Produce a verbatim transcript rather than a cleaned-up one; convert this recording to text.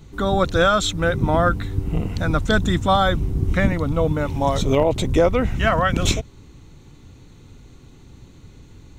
Go with the S mint mark hmm. and the fifty-five penny with no mint mark. So they're all together? Yeah, right in this